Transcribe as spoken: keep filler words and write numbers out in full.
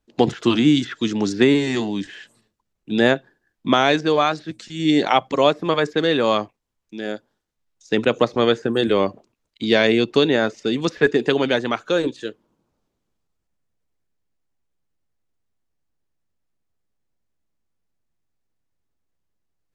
pontos turísticos, museus, né? Mas eu acho que a próxima vai ser melhor, né? Sempre a próxima vai ser melhor. E aí eu tô nessa. E você tem, tem alguma viagem marcante?